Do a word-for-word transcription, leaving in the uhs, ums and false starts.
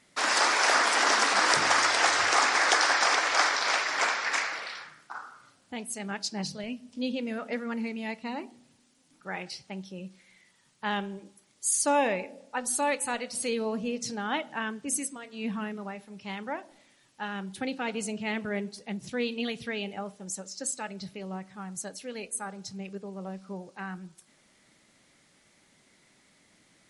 Thanks so much, Natalie. Can you hear me? Everyone hear me okay? Great, thank you. Um, so, I'm so excited to see you all here tonight. Um, this is my new home away from Canberra. Um, twenty-five years in Canberra and, and three, nearly three in Eltham, so it's just starting to feel like home. So it's really exciting to meet with all the local um,